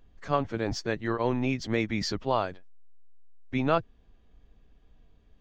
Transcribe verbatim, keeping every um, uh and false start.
confidence that your own needs may be supplied. Be not